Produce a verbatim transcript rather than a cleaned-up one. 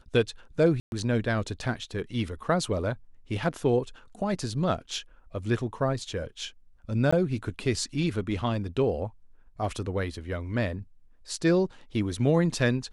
that, though he was no doubt attached to Eva Crasweller, he had thought quite as much of Little Christchurch, and though he could kiss Eva behind the door, after the ways of young men, still he was more intent